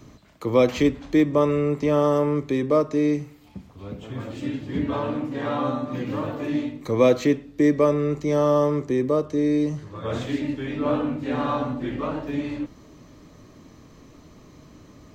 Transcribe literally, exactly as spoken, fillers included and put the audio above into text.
Kvachit pibantyam pibati. Kvachit pibantyam pibati. Kvachit pibantyam pibati. Kvachit pibantyam pibati.